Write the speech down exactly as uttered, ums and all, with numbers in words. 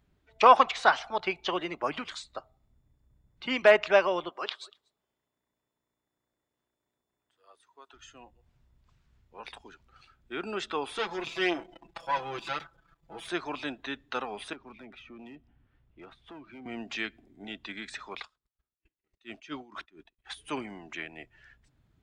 Жохон ч гэсэн алхмууд хийж байгаа бол энийг болиулах хэрэгтэй. Тийм байдал байгаа бол болох хэрэгтэй. За Сүхбаатар гүшүүн оролцохгүй шүү. Ер нь өштэй улсын хурлын тухай хуулиар улсын хурлын дэд дарга улсын хурлын гишүүний ёс зүйн хэм хэмжээний дэгийг сахиулах. Тэмцээг үүрэгтэй байдаг. Ёс зүйн хэм хэмжээний